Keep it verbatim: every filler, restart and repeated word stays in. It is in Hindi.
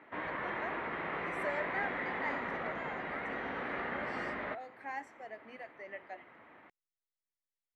मतलब सर ना अपने टाइम से थोड़ा आगे चलते हैं, कोई खास फर्क नहीं रखते लड़का लड़की।